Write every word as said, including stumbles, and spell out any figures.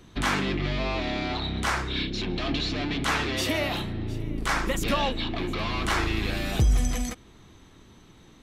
So don't just let me get it. Yeah, let's go. I'm gone.